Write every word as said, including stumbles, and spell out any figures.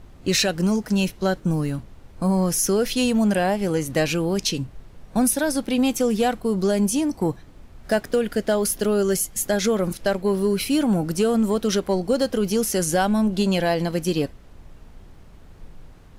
и шагнул к ней вплотную. О, Софья ему нравилась, даже очень. Он сразу приметил яркую блондинку, как только та устроилась стажером в торговую фирму, где он вот уже полгода трудился замом генерального директора.